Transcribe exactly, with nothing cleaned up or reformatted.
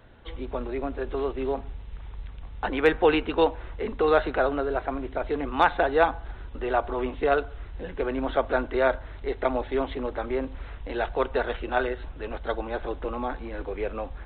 y cuando digo entre todos digo a nivel político en todas y cada una de las administraciones, más allá de la provincial en el que venimos a plantear esta moción, sino también en las Cortes regionales de nuestra comunidad autónoma y en el Gobierno